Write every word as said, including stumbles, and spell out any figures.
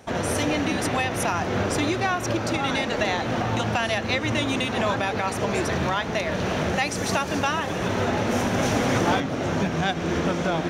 The Singing News website. So you guys keep tuning into that. You'll find out everything you need to know about gospel music right there. Thanks for stopping by.